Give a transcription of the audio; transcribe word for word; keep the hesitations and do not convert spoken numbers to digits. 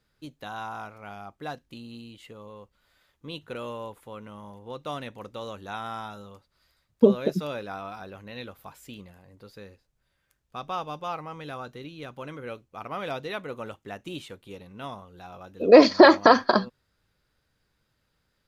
Guitarra, platillo, micrófonos, botones por todos lados. Todo eso a los nenes los fascina. Entonces, papá, papá, armame la batería, poneme, pero armame la batería, pero con los platillos quieren, ¿no? La batería.